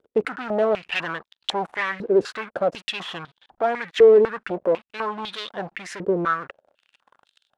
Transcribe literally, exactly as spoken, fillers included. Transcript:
It could be no impediment to reform of the state constitution by a majority of the people in a legal and peaceable mode.